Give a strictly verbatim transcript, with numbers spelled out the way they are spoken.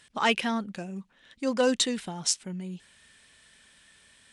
I can't go. You'll go too fast for me.